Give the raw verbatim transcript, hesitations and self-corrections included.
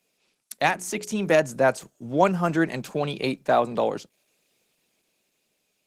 At sixteen beds, that's one hundred twenty-eight thousand dollars.